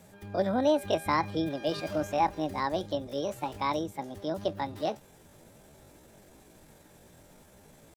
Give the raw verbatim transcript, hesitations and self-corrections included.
उन्होंने इसके साथ ही निवेशकों से अपने दावे केंद्रीय सहकारी समितियों के पंजीयक